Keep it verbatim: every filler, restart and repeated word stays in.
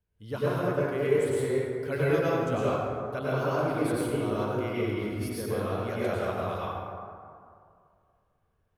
یہاں تک کہ اسے کھڑا پوجا تلوار کی رسومات کے لیے استعمال کیا جاتا تھا۔